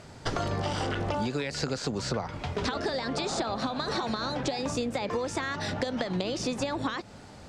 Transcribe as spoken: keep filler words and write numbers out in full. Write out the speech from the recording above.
一个月吃个四五次吧。饕客两只手好忙好忙，专心在剥虾，根本没时间划。